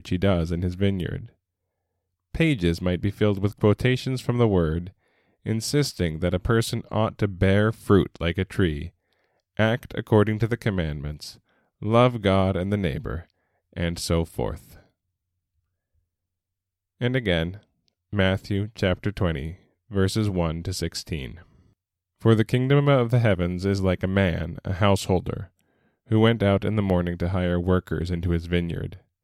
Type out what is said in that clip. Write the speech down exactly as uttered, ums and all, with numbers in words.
which he does in his vineyard. Pages might be filled with quotations from the Word, insisting that a person ought to bear fruit like a tree, act according to the commandments, love God and the neighbor, and so forth. And again, Matthew chapter twenty, verses one to sixteen. For the kingdom of the heavens is like a man, a householder, who went out in the morning to hire workers into his vineyard.